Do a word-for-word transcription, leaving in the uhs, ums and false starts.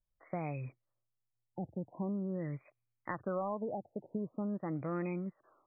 Faye, after ten years, after all the executions and burnings,